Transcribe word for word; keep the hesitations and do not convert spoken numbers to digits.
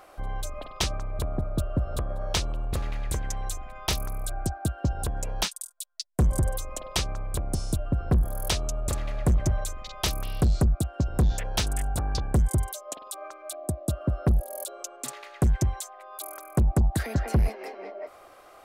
Cryptic.